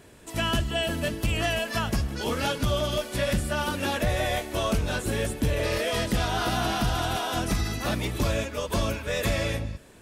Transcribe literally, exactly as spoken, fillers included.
Calles de tierra, por las noches hablaré con las estrellas, a mi pueblo volveré.